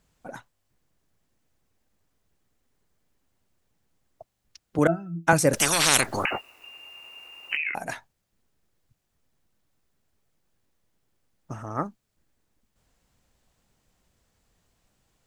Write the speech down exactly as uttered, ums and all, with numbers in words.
Voilà. Pura acertijo hardcore. Para. Ajá.